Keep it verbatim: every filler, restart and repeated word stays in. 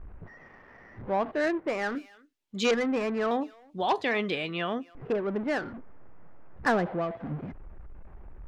Walter and Sam, Jim and Daniel, Walter and Daniel, Caleb and Jim. I like Walter and Daniel.